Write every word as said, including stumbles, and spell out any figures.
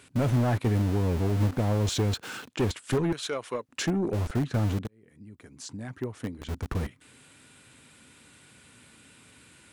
Nothing like it in the world. Old McDowell says, just fill yourself up two or three times a day and you can snap your fingers at the plate.